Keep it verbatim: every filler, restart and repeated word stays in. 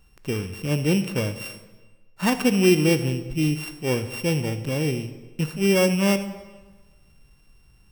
and interests. How can we live in peace for a single day if we are not